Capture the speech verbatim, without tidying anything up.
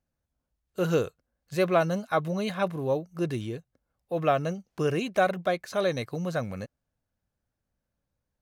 ओहो, जेब्ला नों आबुङै हाब्रुआव गोदोयो, अब्ला नों बोरै डार्ट बाइक सालायनायखौ मोजां मोनो?